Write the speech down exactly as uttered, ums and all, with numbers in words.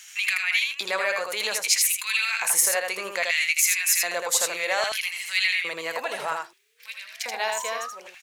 Mónica Marín y Laura Cotilos, ella es psicóloga, asesora técnica de la Dirección Nacional de Apoyo al Liberado, quienes les doy la bienvenida. ¿Cómo les va? Bueno, muchas gracias.